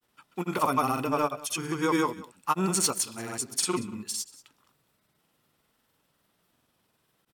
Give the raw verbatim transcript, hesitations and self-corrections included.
und aufeinander zu hören, ansatzweise zumindest.